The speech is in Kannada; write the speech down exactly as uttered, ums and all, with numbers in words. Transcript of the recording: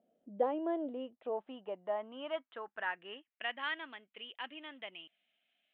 ಡೈಮಂಡ್ ಲೀಗ್ ಟ್ರೋಫಿ ಗೆದ್ದ ನೀರಜ್ ಚೋಪ್ರಾಗೆ ಪ್ರಧಾನಮಂತ್ರಿ ಅಭಿನಂದನೆ.